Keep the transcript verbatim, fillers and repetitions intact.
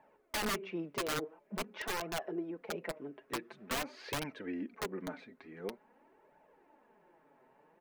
energy deal with China and the U K government? It does seem to be a problematic deal.